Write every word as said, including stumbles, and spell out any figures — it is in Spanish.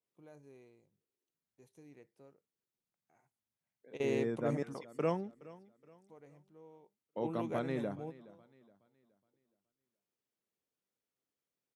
películas de, de este director. Eh, eh, por Damien ejemplo, Front por ejemplo, o Un lugar en el Campanella. mundo.